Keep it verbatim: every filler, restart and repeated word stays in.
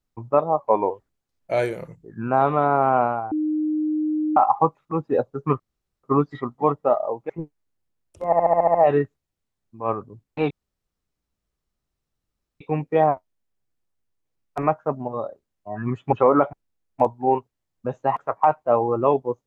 مصدرها خلاص. ايوه. انما احط فلوسي، استثمر فلوسي في البورصه او كده، كارثه برضه. يكون فيها مكسب م- يعني مش مش هقول لك مضمون، بس هكسب حتى ولو بسيط.